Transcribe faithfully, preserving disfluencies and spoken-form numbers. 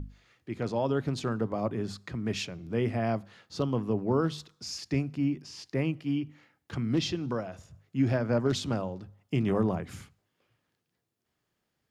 because all they're concerned about is commission. They have some of the worst, stinky, stanky commission breath you have ever smelled in your life.